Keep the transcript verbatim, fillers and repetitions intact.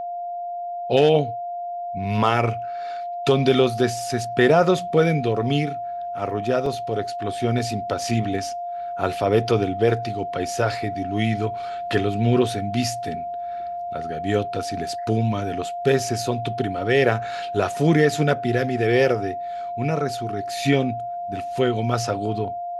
Oh, mar, donde los desesperados pueden dormir arrollados por explosiones impasibles, alfabeto del vértigo paisaje diluido que los muros embisten. Las gaviotas y la espuma de los peces son tu primavera, la furia es una pirámide verde, una resurrección del fuego más agudo